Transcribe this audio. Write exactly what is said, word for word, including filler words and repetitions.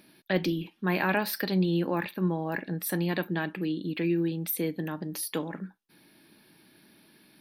Ydy, mae aros gyda ni wrth y môr yn syniad ofnadwy i rywun sydd yn ofn storm.